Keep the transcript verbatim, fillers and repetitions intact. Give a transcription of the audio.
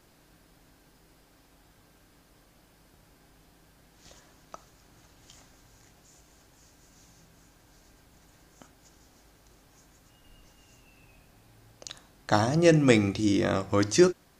Cá nhân mình thì hồi trước